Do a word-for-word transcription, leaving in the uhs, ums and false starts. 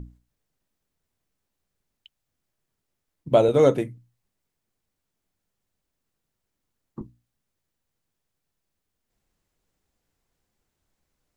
Vale, toca a ti.